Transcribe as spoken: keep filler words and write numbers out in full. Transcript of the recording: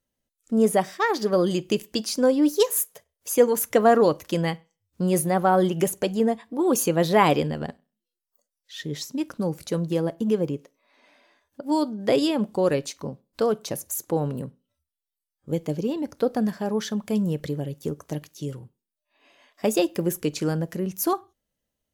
Не захаживал ли ты в печной уезд, в село Сковородкино? Не знавал ли господина Гусева жареного?» Шиш смекнул, в чем дело, и говорит: «Вот даем корочку, тотчас вспомню». В это время кто-то на хорошем коне приворотил к трактиру. Хозяйка выскочила на крыльцо,